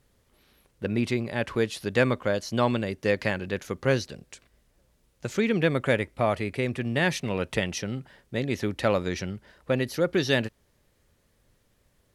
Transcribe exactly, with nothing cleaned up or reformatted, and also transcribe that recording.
the meeting at which the Democrats nominate their candidate for president. The Freedom Democratic Party came to national attention, mainly through television, when its representatives